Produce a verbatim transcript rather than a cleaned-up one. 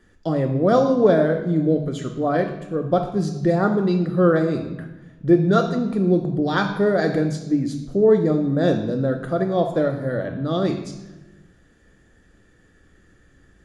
"I am well aware," Eumolpus replied, "to rebut this damning harangue, that nothing can look blacker against these poor young men than their cutting off their hair at night.